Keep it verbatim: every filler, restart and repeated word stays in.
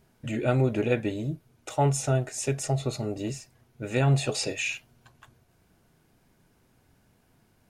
du hameau de l'Abbaye, trente-cinq, sept cent soixante-dix, Vern-sur-Seiche.